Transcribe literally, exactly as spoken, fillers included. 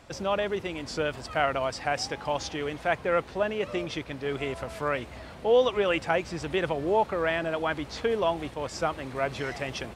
Not everything in Surfers Paradise has to cost you. In fact, there are plenty of things you can do here for free. All it really takes is a bit of a walk around, and it won't be too long before something grabs your attention.